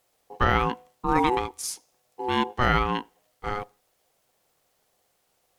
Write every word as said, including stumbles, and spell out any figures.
Bell ornaments made by uh,